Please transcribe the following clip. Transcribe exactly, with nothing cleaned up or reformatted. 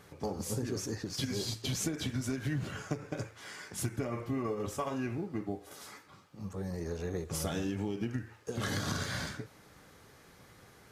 Bon, ouais, je sais, je sais. Tu, tu sais, tu nous as vus. C'était un peu euh, Sarajevo, mais bon. On pourrait exagérer. Sarajevo au début.